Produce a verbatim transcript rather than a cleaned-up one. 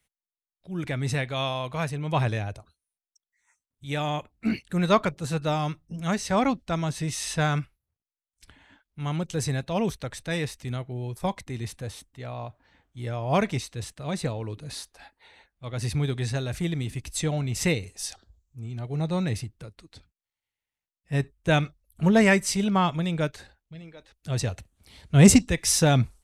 kulgemisega kahe silma vahele jääda. Ja kui nüüd hakata seda asja arutama, siis ma mõtlesin, et alustaks täiesti nagu faktilistest ja, ja argistest asjaoludest, aga siis muidugi selle filmi fiktsiooni sees, nii nagu nad on esitatud. Et mulle jäid silma mõningad, mõningad asjad. No esiteks